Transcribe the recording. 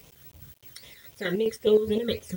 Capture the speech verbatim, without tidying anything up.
So I mix those in a mixer.